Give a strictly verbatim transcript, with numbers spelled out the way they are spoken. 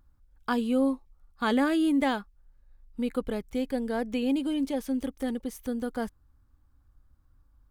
అయ్యో, అలా అయ్యిందా! మీకు ప్రత్యేకంగా దేని గురించి అసంతృప్తి అనిపిస్తోందో కాస్త వివరిస్తారా?